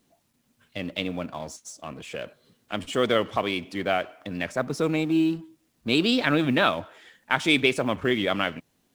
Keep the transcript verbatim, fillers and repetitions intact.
and anyone else on the ship. I'm sure they'll probably do that in the next episode, maybe. Maybe? I don't even know. Actually, based on my preview, I'm not even